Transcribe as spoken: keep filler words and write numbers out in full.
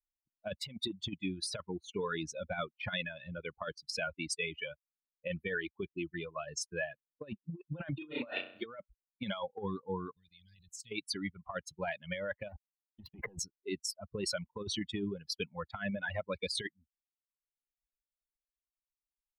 attempted to do several stories about China and other parts of Southeast Asia, and very quickly realized that, like, when I'm doing like Europe, you know, or, or, or the United States, or even parts of Latin America, just because it's a place I'm closer to and have spent more time in, I have like a certain